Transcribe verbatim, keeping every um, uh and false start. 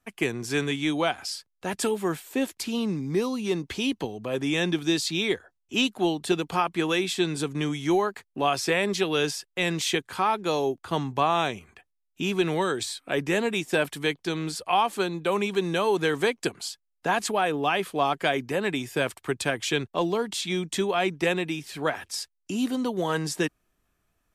seconds in the U S That's over fifteen million people by the end of this year, equal to the populations of New York, Los Angeles, and Chicago combined. Even worse, identity theft victims often don't even know they're victims. That's why LifeLock Identity Theft Protection alerts you to identity threats, even the ones that